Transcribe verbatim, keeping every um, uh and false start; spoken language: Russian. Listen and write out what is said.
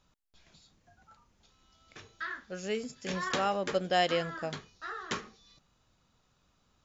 жизнь станислава бондаренко